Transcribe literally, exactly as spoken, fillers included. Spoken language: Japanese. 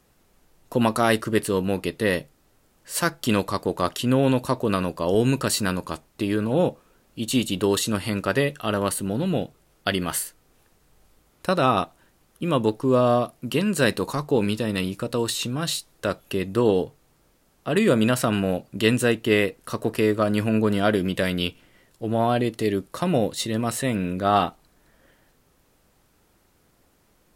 細かい区別を設けて、さっきの過去か昨日の過去なのか大昔なのかっていうのをいちいち動詞の変化で表すものもあります。ただ、今僕は現在と過去みたいな言い方をしましたけど、あるいは皆さんも現在形、過去形が日本語にあるみたいに思われてるかもしれませんが、